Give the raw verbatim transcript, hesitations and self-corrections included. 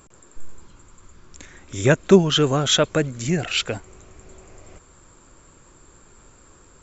я тоже ваша поддержка